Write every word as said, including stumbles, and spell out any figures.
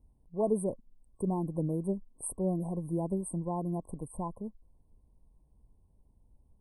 "What is it?" demanded the Major, spurring ahead of the others and riding up to the tracker.